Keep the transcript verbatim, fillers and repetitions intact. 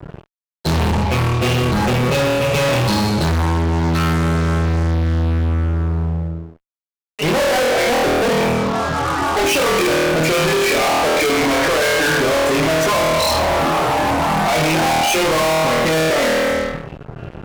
Showed off my hair.